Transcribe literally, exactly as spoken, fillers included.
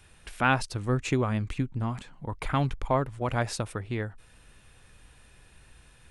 Fast to virtue I impute not, or count part of what I suffer here.